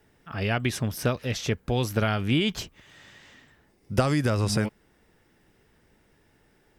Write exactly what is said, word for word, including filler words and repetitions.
A ja by som chcel ešte pozdraviť Davida zo Sen...